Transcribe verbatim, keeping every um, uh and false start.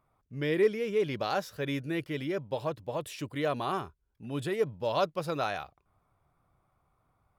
میرے لیے یہ لباس خریدنے کے لیے بہت بہت شکریہ، ماں! مجھے یہ بہت پسند آیا۔